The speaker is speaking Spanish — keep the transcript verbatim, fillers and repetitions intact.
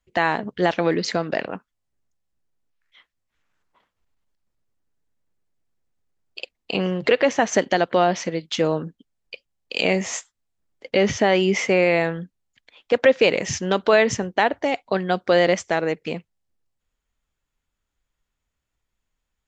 Está la Revolución Verde. En- creo que esa celta la puedo hacer yo. Es, esa dice, ¿qué prefieres? ¿No poder sentarte o no poder estar de pie?